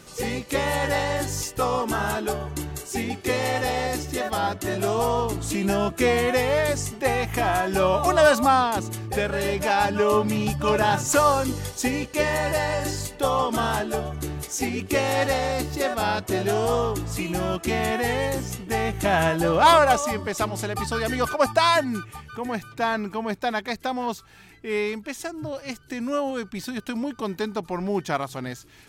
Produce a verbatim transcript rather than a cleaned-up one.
Si quieres, tómalo. Si quieres, llévatelo. Si no quieres, déjalo. Una vez más, te regalo mi corazón. Si quieres, tómalo. Si quieres, llévatelo. Si no quieres, déjalo. Ahora sí empezamos el episodio, amigos. ¿Cómo están? ¿Cómo están? ¿Cómo están? Acá estamos eh, empezando este nuevo episodio. Estoy muy contento por muchas razones.